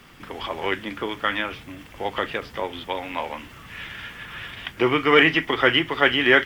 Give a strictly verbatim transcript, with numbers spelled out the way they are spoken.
Холодненького, конечно. О, как я стал взволнован. Да вы говорите, походи, походи, легче.